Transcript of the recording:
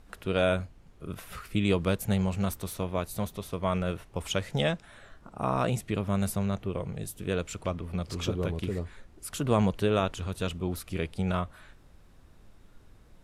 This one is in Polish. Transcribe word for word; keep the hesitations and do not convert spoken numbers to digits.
które w chwili obecnej można stosować, są stosowane powszechnie, a inspirowane są naturą. Jest wiele przykładów w naturze skrzydła takich. Motyla. Skrzydła motyla, czy chociażby łuski rekina.